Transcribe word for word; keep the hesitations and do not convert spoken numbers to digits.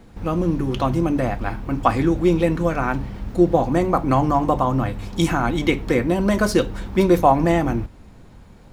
แล้วมึงดูตอนที่มันแดกนะมันปล่อยให้ลูกวิ่งเล่นทั่วร้านกูบอกแม่งแบบน้องๆเบาๆหน่อยอีหาอีเด็กเปรตแม่งแม่งก็เสือกวิ่งไปฟ้องแม่มัน